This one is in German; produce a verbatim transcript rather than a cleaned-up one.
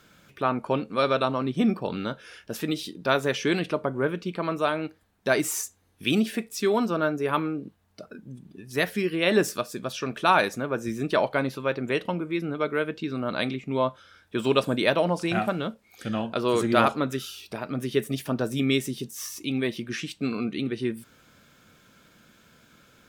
planen konnten, weil wir da noch nicht hinkommen. Ne? Das finde ich da sehr schön. Und ich glaube, bei Gravity kann man sagen, da ist wenig Fiktion, sondern sie haben sehr viel Reelles, was, was schon klar ist, ne? Weil sie sind ja auch gar nicht so weit im Weltraum gewesen, ne, bei Gravity, sondern eigentlich nur ja, so, dass man die Erde auch noch sehen ja, kann, ne? Genau. Also, also da hat man sich, da hat man sich jetzt nicht fantasiemäßig jetzt irgendwelche Geschichten und irgendwelche